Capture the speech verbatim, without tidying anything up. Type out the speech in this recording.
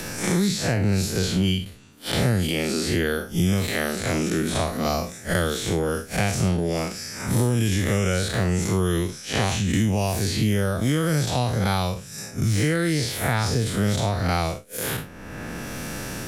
And he again here, you know, Aaron come through to talk about Eric Ford at number one. Where did you go to come through? Shop Dubois is here. We are going to talk about various facets. We're going to talk about